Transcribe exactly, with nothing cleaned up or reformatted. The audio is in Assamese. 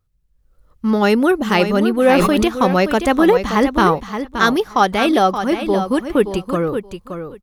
মই মোৰ ভাই-ভনীবোৰৰ সৈতে সময় কটাবলৈ ভাল পাওঁ। আমি সদায় লগ হৈ বহুত ফূৰ্তি কৰোঁ।